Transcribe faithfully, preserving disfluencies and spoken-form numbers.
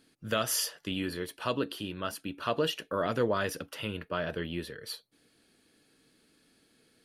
Thus, the user's public key must be published or otherwise obtained by other users.